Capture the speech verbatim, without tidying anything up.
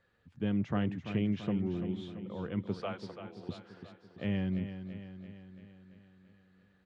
them trying to change some rules or emphasize some rules, and